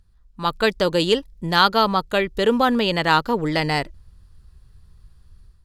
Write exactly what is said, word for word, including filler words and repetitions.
மக்கள்தொகையில் நாகா மக்கள் பெரும்பான்மையினராக உள்ளனர்.